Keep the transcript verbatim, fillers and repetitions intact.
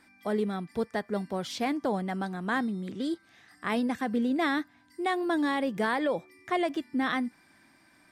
o limampu't tatlong porsyento ng mga mamimili ay nakabili na ng mga regalo kalagitnaan